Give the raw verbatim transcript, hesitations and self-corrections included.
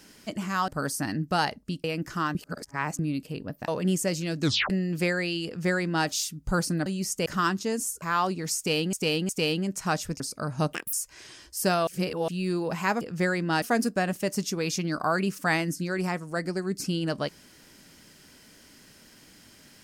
how person, but be in contact, communicate with them. Oh, and he says, you know, the very, very much person, you stay conscious, how you're staying, staying, staying in touch with or hookups. So if you have a very much friends with benefit situation, you're already friends and you already have a regular routine of like,